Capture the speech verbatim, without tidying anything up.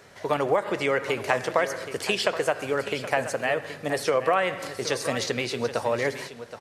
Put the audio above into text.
We're going to work with the European counterparts. The Taoiseach is at the European Council now. Minister O'Brien has just finished a meeting with the hauliers.